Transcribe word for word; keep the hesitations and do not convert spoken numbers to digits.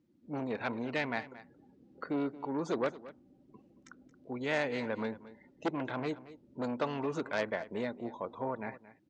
มึงอย่าทำอย่างนี้ได้ไหมคือกูรู้สึกว่ากูแย่เองแหละมึงที่มันทำให้มึงต้องรู้สึกอะไรแบบนี้กูขอโทษนะ